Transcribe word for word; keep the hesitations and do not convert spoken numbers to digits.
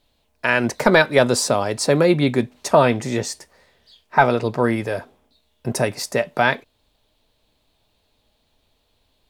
and come out the other side. So maybe a good time to just have a little breather and take a step back.